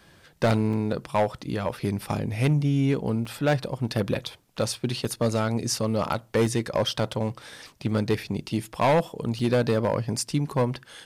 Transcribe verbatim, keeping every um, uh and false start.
Dann braucht ihr auf jeden Fall ein Handy und vielleicht auch ein Tablet. Das würde ich jetzt mal sagen, ist so eine Art Basic-Ausstattung, die man definitiv braucht. Und jeder, der bei euch ins Team kommt,